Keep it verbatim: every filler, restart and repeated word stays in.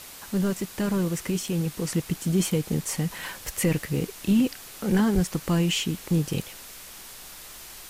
в двадцать второе воскресенье после Пятидесятницы в церкви и на наступающей неделе.